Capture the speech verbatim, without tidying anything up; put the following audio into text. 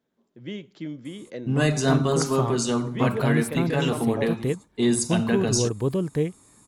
No examples were preserved, but a replica locomotive is under construction.